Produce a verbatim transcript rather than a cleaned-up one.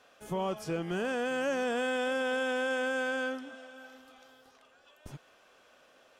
فاطمه